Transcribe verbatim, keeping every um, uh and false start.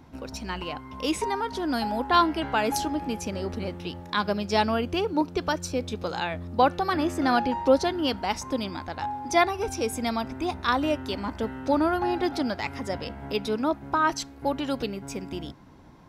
করছেন আলিয়া। এই সিনেমার জন্যই মোটা অঙ্কের পারিশ্রমিক নিচ্ছেন এই অভিনেত্রী। আগামী জানুয়ারিতে মুক্তি পাচ্ছে ট্রিপল আর। বর্তমানে সিনেমাটির প্রচার নিয়ে ব্যস্ত নির্মাতারা। জানা গেছে সিনেমাটিতে আলিয়াকে মাত্র পনেরো মিনিটের জন্য দেখা যাবে। এর জন্য পাঁচ কোটি রুপি নিচ্ছেন তিনি।